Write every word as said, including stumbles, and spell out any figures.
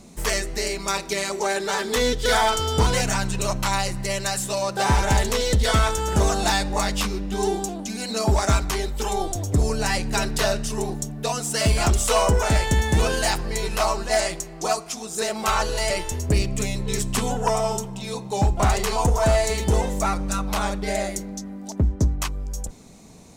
First day my girl when I need ya, pointed out to the eyes, then I saw that I need ya. Don't like what you do, do you know what I've been through? You like and tell true, don't say I'm sorry. You left me lonely, well choosing my leg. Between these two roads, you go by your way. Don't fuck up my day.